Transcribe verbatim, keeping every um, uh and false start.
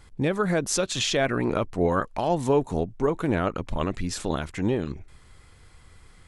Never had such a shattering uproar, all vocal, broken out upon a peaceful afternoon.